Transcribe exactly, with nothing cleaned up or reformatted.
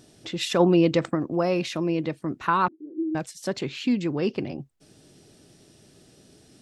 to show me a different way, show me a different path. That's such a huge awakening.